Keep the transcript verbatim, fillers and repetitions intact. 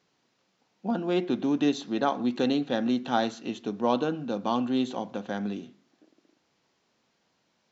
One way to do this without weakening family ties is to broaden the boundaries of the family.